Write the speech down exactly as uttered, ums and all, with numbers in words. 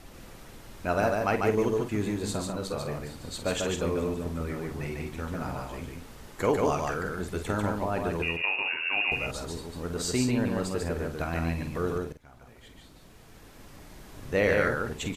Now that might be a little confusing to some in this audience, especially those unfamiliar with Navy terminology. Goat locker is the term applied to the vessels where the senior enlisted have their dining and berthing accommodations. There, the chief